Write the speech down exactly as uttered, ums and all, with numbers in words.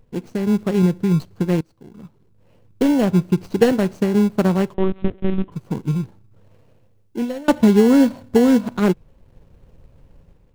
eksamen fra en af byens privatskoler. Ingen af dem fik studentereksamen, for der var ikke råd til, at alle kunne få en. I en længere periode boede Arndt